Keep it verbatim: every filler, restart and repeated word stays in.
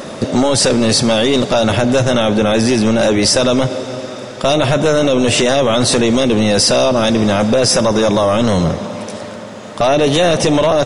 موسى بن إسماعيل قال حدثنا عبد العزيز بن أبي سلمة قال حدثنا ابن شهاب عن سليمان بن يسار عن ابن عباس رضي الله عنهما قال جاءت امرأة